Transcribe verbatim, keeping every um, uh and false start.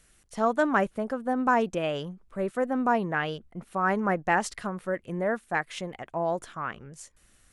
Tell them I think of them by day, pray for them by night, and find my best comfort in their affection at all times.